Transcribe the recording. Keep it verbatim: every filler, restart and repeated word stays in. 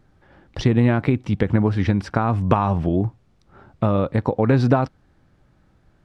přijede nějaký týpek nebo ženská v bávu uh, jako odevzdat